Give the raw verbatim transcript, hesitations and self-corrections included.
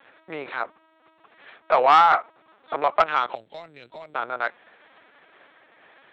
นี่ครับแต่ว่าสำหรับปัญหาของก้อนเนื้อก้อนนั้นนะ